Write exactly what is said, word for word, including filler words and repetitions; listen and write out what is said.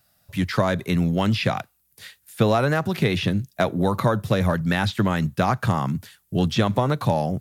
your tribe in one shot. Fill out an application at work hard play hard mastermind dot com. We'll jump on a call